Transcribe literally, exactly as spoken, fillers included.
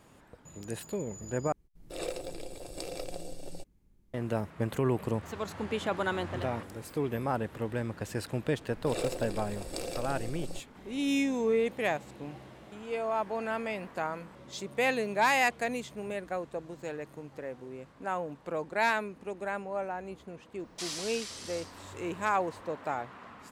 Destul de bani. Da, pentru lucru. Se vor scumpi și abonamentele. Da, destul de mare problemă, că se scumpește tot, ăsta e baiul. Salarii mici. Iu, e prea scump. Eu abonament am și pe lângă aia că nici nu merg autobuzele cum trebuie. N-au un program, programul ăla nici nu știu cum e, deci e haos total.